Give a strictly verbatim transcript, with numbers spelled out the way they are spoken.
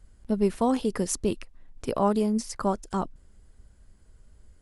But before he could speak, the audience got up.